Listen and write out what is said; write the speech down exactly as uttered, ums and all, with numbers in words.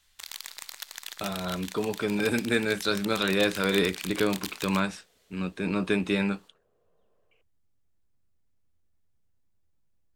Ah, como que de, de nuestras mismas realidades, a ver, explícame un poquito más, no te, no te entiendo.